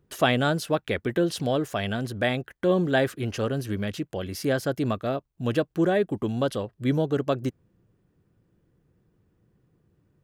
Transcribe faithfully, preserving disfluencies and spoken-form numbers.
Finance वा capital small finance bank term life insurance विम्याची policy आसा ती म्हाका म्हज्या पुराय कुटुंबाचो विमो करपाक दिता?